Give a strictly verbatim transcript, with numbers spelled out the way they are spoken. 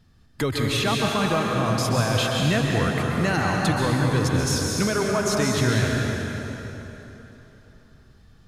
Go to shopify.com slash network now to grow your business, no matter what stage you're in.